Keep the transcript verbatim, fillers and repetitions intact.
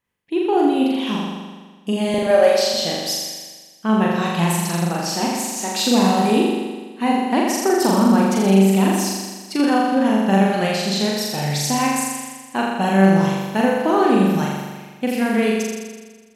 People need help in relationships. On my podcast, I talk about sex, sexuality. I have experts on, like today's guest, to help you have better relationships, better sex, a better life, better quality of life. If you're under eighteen,